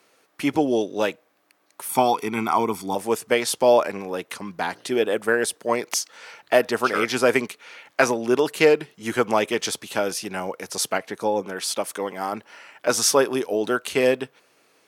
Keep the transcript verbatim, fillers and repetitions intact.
people will, like, fall in and out of love with baseball and, like, come back to it at various points at different sure. ages. I think as a little kid, you can like it just because, you know, it's a spectacle and there's stuff going on. As a slightly older kid,